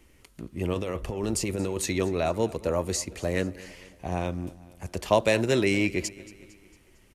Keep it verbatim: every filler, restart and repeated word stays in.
you know, their opponents, even though it's a young level, but they're obviously playing um, at the top end of the league.